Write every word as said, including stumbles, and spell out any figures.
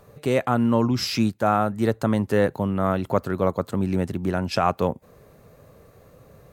che hanno l'uscita direttamente con il quattro virgola quattro millimetri bilanciato.